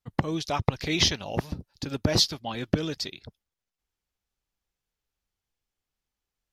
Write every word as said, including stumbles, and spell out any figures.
proposed application of to the best of my ability.